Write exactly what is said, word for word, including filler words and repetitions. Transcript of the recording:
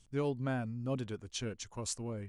The old man nodded at the church across the way.